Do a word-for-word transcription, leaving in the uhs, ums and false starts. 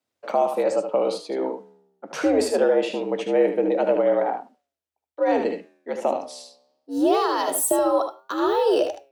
coffee as opposed to a previous iteration, which may have been the other way around. Brandy, your thoughts? Yeah, so I